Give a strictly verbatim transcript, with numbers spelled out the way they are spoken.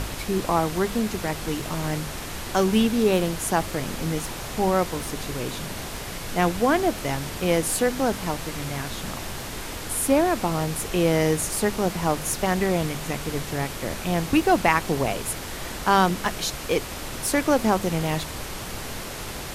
who are working directly on alleviating suffering in this horrible situation. Now, one of them is Circle of Health International. Sarah Bonds is Circle of Health's founder and executive director, and we go back a ways. Um, it, Circle of Health International